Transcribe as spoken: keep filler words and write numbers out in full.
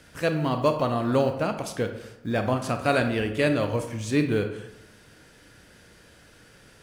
extrêmement bas pendant longtemps parce que la Banque centrale américaine a refusé de